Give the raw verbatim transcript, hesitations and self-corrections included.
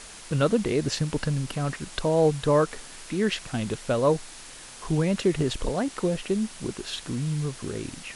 Another day the simpleton encountered a tall, dark, fierce kind of fellow, who answered his polite question with a scream of rage.